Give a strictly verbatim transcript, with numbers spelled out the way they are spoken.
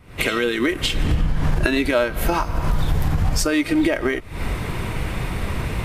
get really rich. And you go, fuck, so you can get rich